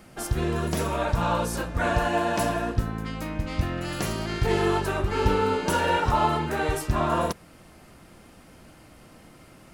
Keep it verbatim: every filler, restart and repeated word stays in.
Build your house of bread. Build a room where hunger is power.